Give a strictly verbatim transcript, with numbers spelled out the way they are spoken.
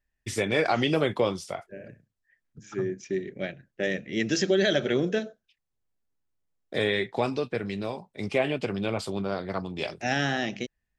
Cenet, a mí no me consta. Sí, sí, bueno, está bien. ¿Y entonces cuál era la pregunta? Eh, ¿cuándo terminó? ¿En qué año terminó la Segunda Guerra Mundial? Ah,